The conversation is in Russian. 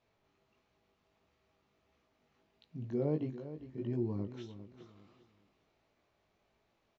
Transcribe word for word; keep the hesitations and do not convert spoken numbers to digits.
гарик релакс